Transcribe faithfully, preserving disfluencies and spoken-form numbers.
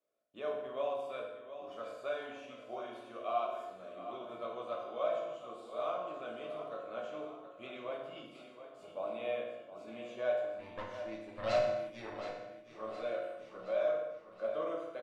Я упивался ужасающей повестью Адсона и был до того захвачен, что сам не заметил, как начал переводить, заполняя замечательные большие тетради фирмы Жозеф Жебер, в которых